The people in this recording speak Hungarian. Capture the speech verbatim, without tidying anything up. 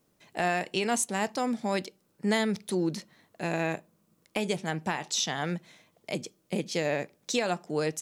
Én azt látom, hogy nem tud egyetlen párt sem egy, egy kialakult